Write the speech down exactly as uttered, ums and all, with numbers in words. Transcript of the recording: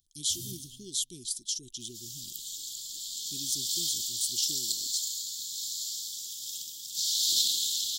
I survey the whole space that stretches overhead. It is as desert as the shoreways.